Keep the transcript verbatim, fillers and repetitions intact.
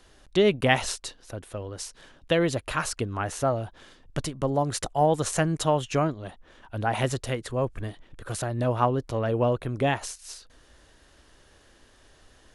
"Dear guest," said Pholus, "there is a cask in my cellar, but it belongs to all the centaurs jointly, and I hesitate to open it because I know how little they welcome guests."